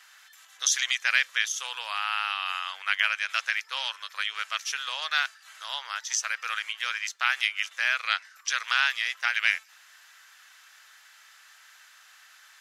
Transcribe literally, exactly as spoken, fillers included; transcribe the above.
non si limiterebbe solo a una gara di andata e ritorno tra Juve e Barcellona, no, ma ci sarebbero le migliori di Spagna, Inghilterra, Germania, Italia. Beh,